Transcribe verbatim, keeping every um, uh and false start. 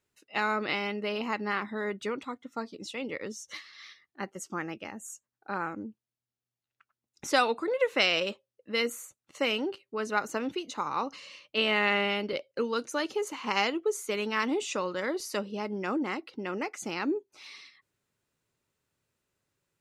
um, and they had not heard "Don't Talk to Fucking Strangers" at this point, I guess. Um, so according to Faye, this thing was about seven feet tall, and it looked like his head was sitting on his shoulders, so he had no neck, no neck Sam.